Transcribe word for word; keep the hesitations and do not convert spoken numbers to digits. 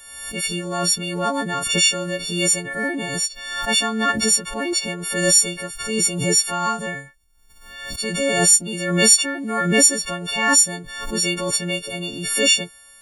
If he loves me well enough to show that he is in earnest, I shall not disappoint him for the sake of pleasing his father." To this, neither Mister nor Missus Boncassen was able to make any efficient